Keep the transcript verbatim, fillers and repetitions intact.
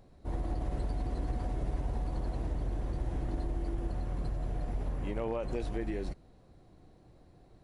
You know what? This video is